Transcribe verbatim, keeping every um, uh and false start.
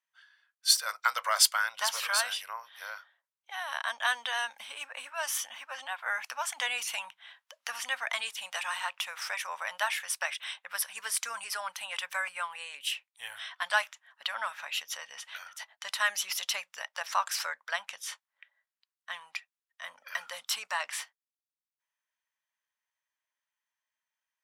and the brass band. That's as well, right. As, you know, yeah. Yeah, and and um, he he was he was never there wasn't anything there was never anything that I had to fret over in that respect. It was he was doing his own thing at a very young age. Yeah. And like I don't know if I should say this. Yeah. The, the times he used to take the, the Foxford blankets, and and yeah. and the tea bags.